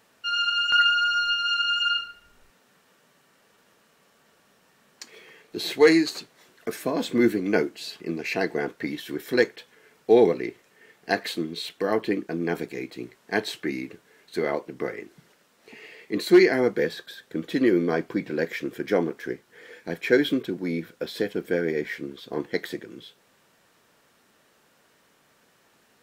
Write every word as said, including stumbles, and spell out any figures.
The swathes of fast-moving notes in the Chagrin piece reflect, orally, axons sprouting and navigating at speed throughout the brain. In three arabesques, continuing my predilection for geometry, I have chosen to weave a set of variations on hexagons.